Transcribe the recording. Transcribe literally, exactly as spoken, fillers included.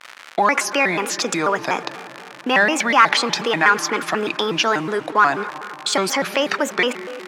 or experience to deal with it. Mary's reaction to the announcement from the angel in Luke one shows her faith was based